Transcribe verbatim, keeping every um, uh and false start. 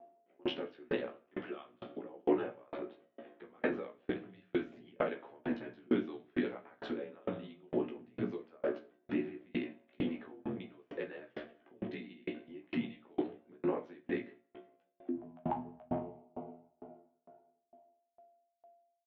und stationär, geplant oder auch unerwartet. Gemeinsam finden wir für Sie eine kompetente Lösung für Ihre aktuellen Anliegen rund um die Gesundheit. w w w punkt klinikum Bindestrich n f punkt d e Ihr Klinikum mit Nordseeblick.